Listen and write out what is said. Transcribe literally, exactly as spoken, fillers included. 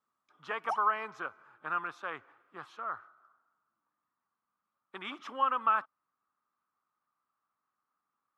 Jacob Aranza. And I'm going to say, yes, sir. And each one of my